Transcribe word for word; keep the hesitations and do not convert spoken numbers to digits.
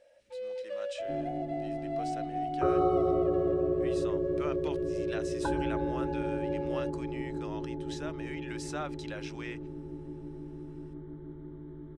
qui montrent les matchs euh, des, des postes américains. Eux, ils sont, peu importe, il a, c'est sûr, il, a moins de, il est moins connu qu'Henry, tout ça, mais eux, ils le savent qu'il a joué